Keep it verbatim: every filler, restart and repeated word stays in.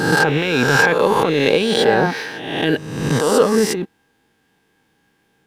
ga mee, dan ga ik ook gewoon in mijn eentje. En dat is ook natuurlijk